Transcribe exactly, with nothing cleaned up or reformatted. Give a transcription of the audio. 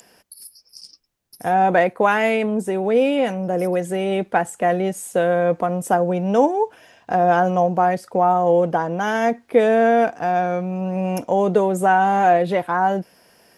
Uh, ben, quai mzewe an dale weze Pascalis uh, Ponsawino, uh, al nombais qua o Danak, um, o doza uh, Gérald.